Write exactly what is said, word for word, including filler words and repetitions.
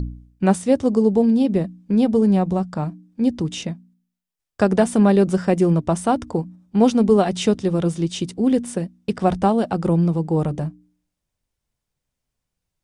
На светло-голубом небе не было ни облака, ни тучи. Когда самолет заходил на посадку, можно было отчетливо различить улицы и кварталы огромного города.